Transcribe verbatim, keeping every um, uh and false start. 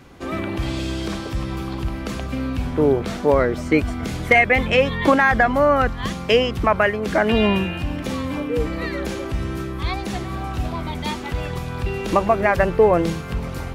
two, four, six, seven, eight. Kunadamot. eight. Mabaling ka nun. Magbagnadan tuon.